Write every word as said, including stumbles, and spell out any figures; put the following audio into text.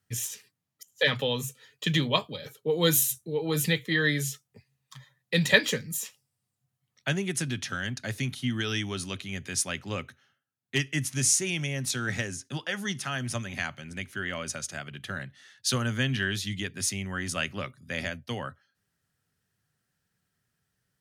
samples to do what with? What was what was Nick Fury's intentions? I think it's a deterrent. I think he really was looking at this like, look, it, it's the same answer as well, every time something happens, Nick Fury always has to have a deterrent. So in Avengers, you get the scene where he's like, look, they had Thor.